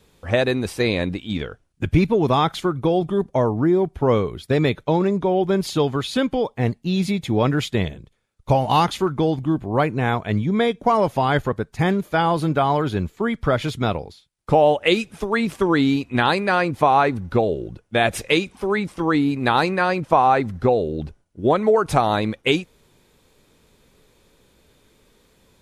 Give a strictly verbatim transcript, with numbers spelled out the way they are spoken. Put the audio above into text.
head in the sand either. The people with Oxford Gold Group are real pros. They make owning gold and silver simple and easy to understand. Call Oxford Gold Group right now, and you may qualify for up to ten thousand dollars in free precious metals. Call eight three three, nine nine five, GOLD. That's eight three three, nine nine five, GOLD. One more time, eight